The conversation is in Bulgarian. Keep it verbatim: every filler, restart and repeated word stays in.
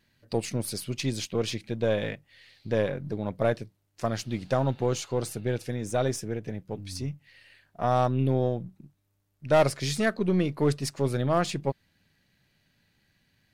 точно се случи и защо решихте да, е, да, е, да го направите това нещо дигитално. Повече хора събират в едни зали и събират едни подписи. А, но да, разкажи с някои думи кой сте и с какво занимаваш и по